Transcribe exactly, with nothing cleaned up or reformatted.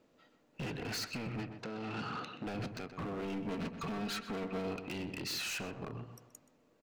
An excavator left the quarry with coarse gravel in its shovel.